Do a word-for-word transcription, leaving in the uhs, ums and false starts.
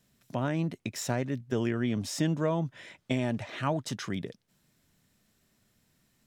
find excited delirium syndrome and how to treat it.